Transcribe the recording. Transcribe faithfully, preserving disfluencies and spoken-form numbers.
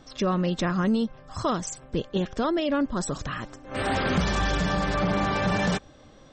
جامعه جهانی خواست به اقدام ایران پاسخ دهد.